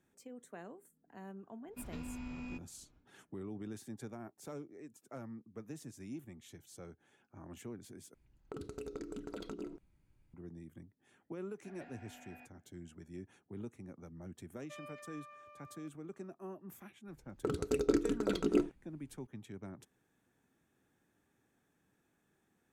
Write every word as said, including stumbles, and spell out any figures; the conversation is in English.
till twelve um, on Wednesdays. Yes, we'll all be listening to that. So it's, um, but this is the evening shift, so I'm sure it's, it's in the evening. We're looking at the history of tattoos with you. We're looking at the motivation for tattoos. Tattoos. We're looking at art and fashion of tattoos. I think we're generally going to be talking to you about